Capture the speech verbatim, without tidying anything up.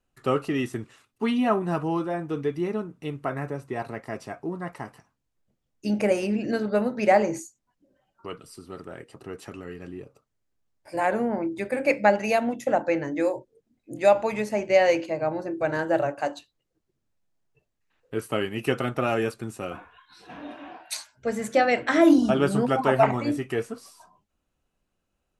TikTok y dicen, fui a una boda en donde dieron empanadas de arracacha, una caca. Increíble, nos volvemos virales. Bueno, eso es verdad, hay que aprovechar la viralidad. Claro, yo creo que valdría mucho la pena. Yo, yo apoyo esa idea de que hagamos empanadas de arracacha. Está bien, ¿y qué otra entrada habías pensado? Pues es que, a ver, ay, Tal vez un no, plato de jamones aparte, y quesos.